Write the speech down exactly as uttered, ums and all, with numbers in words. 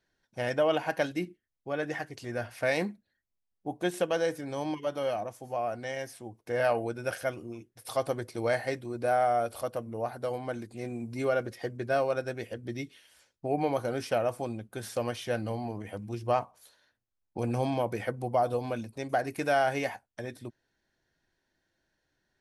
يعني ده ولا حكى لدي ولا دي حكت لده، فاهم؟ والقصة بدأت إن هم بدأوا يعرفوا بقى ناس وبتاع، وده دخل اتخطبت لواحد وده اتخطب لواحدة، هما الاتنين دي ولا بتحب ده ولا ده بيحب دي. وهما ما كانوش يعرفوا إن القصة ماشية إن هما ما بيحبوش بعض، وإن هما بيحبوا بعض هما الاتنين. بعد كده هي قالت له